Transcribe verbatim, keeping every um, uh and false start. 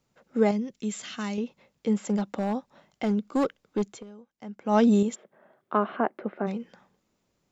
Rent is high in Singapore and good retail employees are hard to find.